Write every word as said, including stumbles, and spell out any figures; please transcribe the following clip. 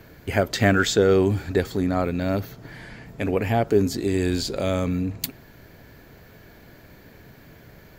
You have ten or so, definitely not enough. And what happens is um,